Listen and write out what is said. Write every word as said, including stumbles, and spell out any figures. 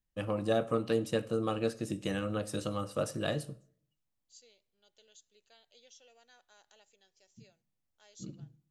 Mejor ya de pronto hay ciertas marcas que sí tienen un acceso más fácil a eso. Sí, no te lo explican. Ellos solo van a, a- a la financiación, a eso van.